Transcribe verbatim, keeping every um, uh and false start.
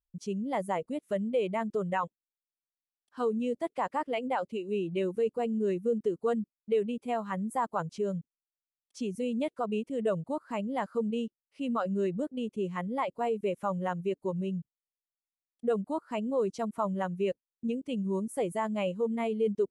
chính là giải quyết vấn đề đang tồn đọng. Hầu như tất cả các lãnh đạo thị ủy đều vây quanh người Vương Tử Quân, đều đi theo hắn ra quảng trường. Chỉ duy nhất có bí thư Đồng Quốc Khánh là không đi, khi mọi người bước đi thì hắn lại quay về phòng làm việc của mình. Đồng Quốc Khánh ngồi trong phòng làm việc, những tình huống xảy ra ngày hôm nay liên tục,